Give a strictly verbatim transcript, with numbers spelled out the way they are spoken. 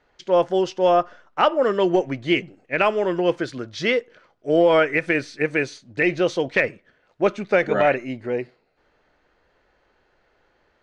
star, four star. I want to know what we're getting, and I want to know if it's legit or if it's if it's they just okay. What you think right. about it, E. Gray?